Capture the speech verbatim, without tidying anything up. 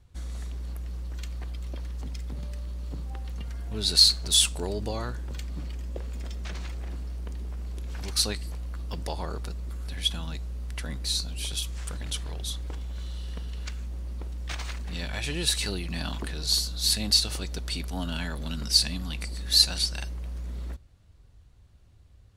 What is this? The scroll bar? It looks like a bar, but there's no like drinks. There's just freaking scrolls. Yeah, I should just kill you now, because saying stuff like the people and I are one and the same, like, who says that?